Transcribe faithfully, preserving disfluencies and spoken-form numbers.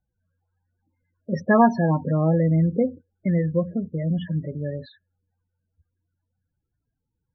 Está basada probablemente en esbozos de años anteriores.